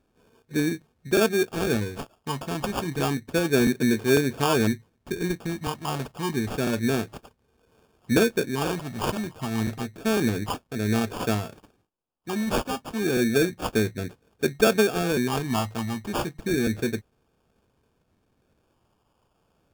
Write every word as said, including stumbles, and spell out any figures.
The double ions are transitioned down further in the various column to indicate what line of code is stars next. Note that lines with the semicolon are permanent and are not stars. When you step through a load statement, the double arrow line marker will disappear into the